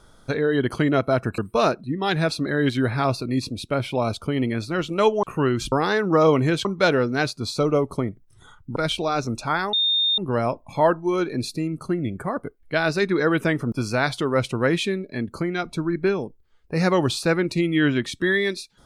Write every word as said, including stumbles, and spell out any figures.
area to clean up after, but you might have some areas of your house that need some specialized cleaning, as there's no one crew. Brian Rowe and his one better, and that's DeSoto Cleaning. Specialize in tile, grout, hardwood, and steam cleaning carpet. Guys, they do everything from disaster restoration and cleanup to rebuild. They have over seventeen years experience